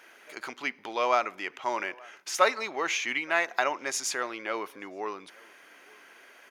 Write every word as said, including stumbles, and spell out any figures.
a complete blowout of the opponent. Slightly worse shooting night. I don't necessarily know if New Orleans